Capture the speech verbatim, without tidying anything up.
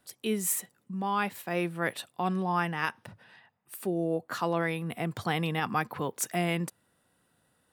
is my favourite online app for colouring and planning out my quilts. And